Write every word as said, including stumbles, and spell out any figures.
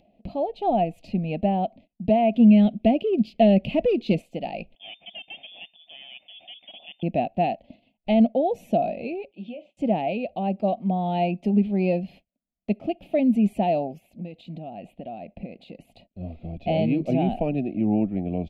apologised to me about bagging out baggage, uh, cabbage yesterday. About that. And also, yesterday I got my delivery of the Click Frenzy sales merchandise that I purchased. Oh, God. And, are you, are uh, you finding that you're ordering a lot of